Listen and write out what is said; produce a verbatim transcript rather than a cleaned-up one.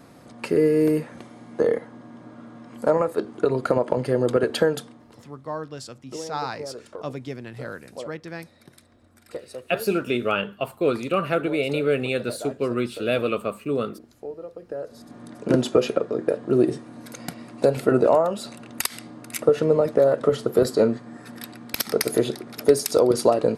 Okay, there. I don't know if it, it'll come up on camera, but it turns... regardless of the, the size of a given inheritance, right, Devang? Okay, so absolutely, Ryan. Of course, you don't have to be anywhere near the super rich level of affluence. Fold it up like that, and then just push it up like that, really easy. Then for the arms, push them in like that, push the fist in, but the fists always slide in.